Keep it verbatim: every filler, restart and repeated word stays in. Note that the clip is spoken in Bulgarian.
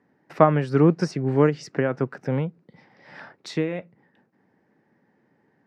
Това, между другото, си говорих и с приятелката ми, че